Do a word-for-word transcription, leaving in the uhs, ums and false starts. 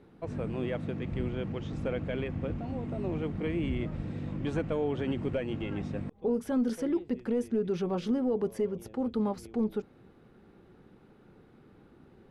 Ну, я все-таки уже больше сорока лет, поэтому вот оно уже в крови, и без этого уже никуда не денешься. Олександр Салюк підкреслює, дуже важливо, аби цей вид спорту мав спонсор.